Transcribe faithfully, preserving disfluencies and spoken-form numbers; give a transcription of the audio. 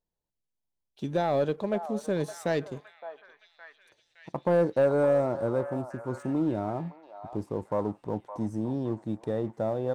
Que da hora. Como é que funciona esse site? Rapaz, ela, ela é como se fosse uma I A. A A pessoa fala o promptzinho, o que quer e tal, e